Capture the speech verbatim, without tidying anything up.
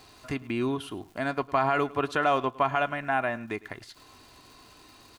થી બીવું શું? એને તો પહાડ ઉપર ચડાવો તો પહાડમાં નારાયણ દેખાય છે.